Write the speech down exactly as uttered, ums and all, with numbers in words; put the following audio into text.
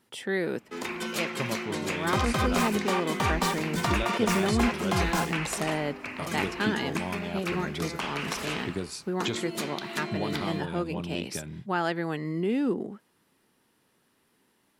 Truth. It come up with ways. Obviously had to be a little frustrating because no one came out and said at that time, hey, we weren't truthful on the stand. Because we weren't truthful about what happened in, in the Hogan case. Weekend. While everyone knew